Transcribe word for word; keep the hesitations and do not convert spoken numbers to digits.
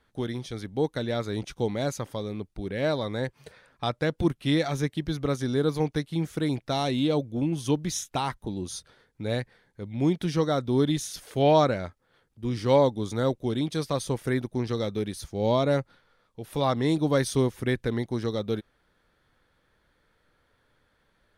Corinthians e Boca. Aliás, a gente começa falando por ela, né? Até porque as equipes brasileiras vão ter que enfrentar aí alguns obstáculos, né? Muitos jogadores fora dos jogos, né? O Corinthians está sofrendo com jogadores fora, o Flamengo vai sofrer também com jogadores